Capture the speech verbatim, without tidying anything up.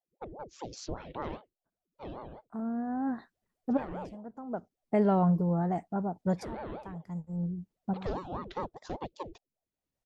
อ๋อแล้วแบบนี้ฉันก็ต้องแบบไปลองดูแล้วแหละว่าแบบรสชาติมันต่างกันประมาณไหน